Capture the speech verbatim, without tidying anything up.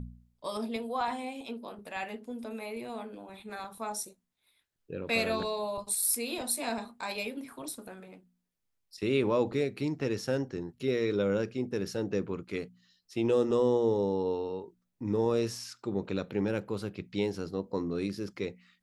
o dos lenguajes, encontrar el punto medio no es nada fácil. Pero para nada. Pero sí, o sea, ahí hay un discurso también. Sí, wow, qué, qué interesante, qué, la verdad qué interesante, porque si no, no, no es como que la primera cosa que piensas, ¿no? Cuando dices que